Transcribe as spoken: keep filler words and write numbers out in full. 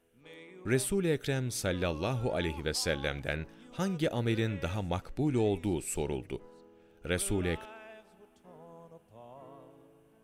Resul-i Ekrem sallallahu aleyhi ve sellem'den hangi amelin daha makbul olduğu soruldu. Resul-i Ekrem